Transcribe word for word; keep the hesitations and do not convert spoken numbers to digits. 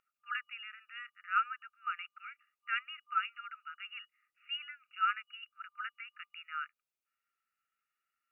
குளத்திலிருந்து ராமதுகு அணைக்குள் தண்ணீர் பாய்ந்தோடும் வகையில் சீலம் ஜானகி ஒரு குளத்தை கட்டினார்.